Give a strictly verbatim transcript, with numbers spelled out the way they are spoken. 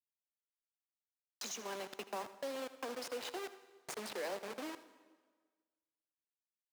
Did you want to kick off the conversation since you're elevating?